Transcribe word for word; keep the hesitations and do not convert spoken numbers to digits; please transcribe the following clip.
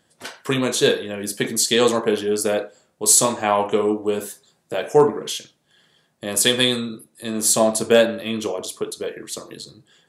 pretty much it. You know, he's picking scales and arpeggios that will somehow go with that chord progression. And same thing in, in the song Tibet and Angel. I just put Tibet here for some reason.